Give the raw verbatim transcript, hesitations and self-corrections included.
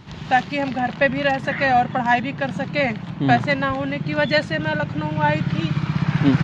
ताकि हम घर पे भी रह सके और पढ़ाई भी कर सके। पैसे ना होने की वजह से मैं लखनऊ आई थी।